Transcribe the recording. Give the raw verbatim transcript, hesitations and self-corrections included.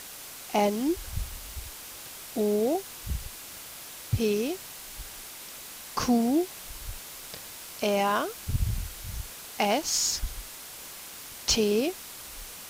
N O P Q R S T